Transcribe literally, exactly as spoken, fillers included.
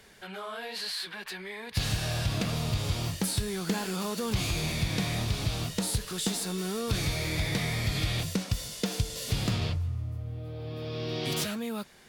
ノイズすべてミュート強がるほどに少し寒い痛みは